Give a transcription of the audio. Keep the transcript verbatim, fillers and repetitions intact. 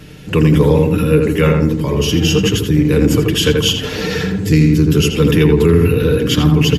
Donegal uh, regarding the policies such as the N fifty-six. The, the, there's plenty of other uh, examples.